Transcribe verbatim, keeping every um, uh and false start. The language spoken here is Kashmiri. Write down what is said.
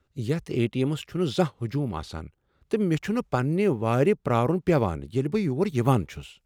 یتھ اے ٹی ایمس چھنہٕ زانٛہہ ہجوم آسان تہٕ مےٚ چھنہٕ پننہ وارِ پرٛارن پیوان ییٚلہ بہٕ یور یوان چھس۔